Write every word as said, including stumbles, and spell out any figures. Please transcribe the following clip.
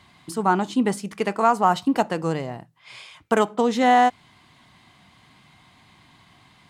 Jsou vánoční besídky taková zvláštní kategorie, protože